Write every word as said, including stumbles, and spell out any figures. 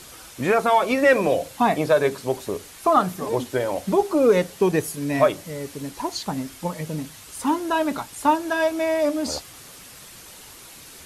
内田さんは以前も、はい、インサイド Xbox、そうなんですよ。ご出演を。僕、えっとですね、はい、えっとね、確かね、ごめん、えっとね、さんだいめか。さんだいめ エムシー、